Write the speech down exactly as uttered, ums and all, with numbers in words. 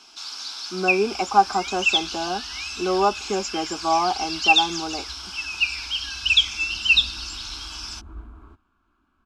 Marine Aquaculture Centre, Lower Peirce Reservoir and Jalan Molek.